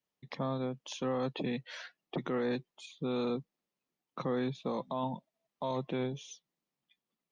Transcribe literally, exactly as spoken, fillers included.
Conductivity degrades the cortisol on adults.